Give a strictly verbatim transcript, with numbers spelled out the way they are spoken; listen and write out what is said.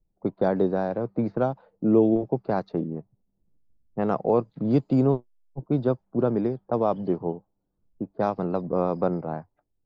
कोई क्या डिजायर है, और तीसरा लोगों को क्या चाहिए, है ना। और ये तीनों की जब पूरा मिले तब आप देखो कि क्या मतलब अ, बन रहा है।